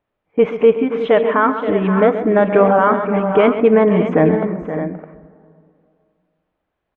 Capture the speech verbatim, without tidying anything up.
Tislit-is Cabḥa d yemma-s Nna Ǧuhra heggant iman-nsent.